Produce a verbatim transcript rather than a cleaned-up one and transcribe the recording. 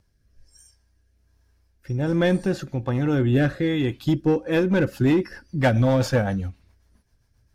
Finalmente su compañero de viaje y equipo Elmer Flick ganó ese año.